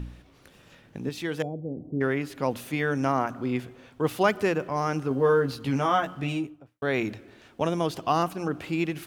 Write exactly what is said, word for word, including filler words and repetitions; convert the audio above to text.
In this year's Advent series called Fear Not, we've reflected on the words, do not be afraid. One of the most often repeated